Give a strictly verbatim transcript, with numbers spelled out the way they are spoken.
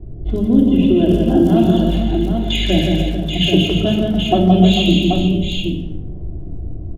Тулуджәлар амахҽ, амахҽа ашьапқәа ҟамлышьит.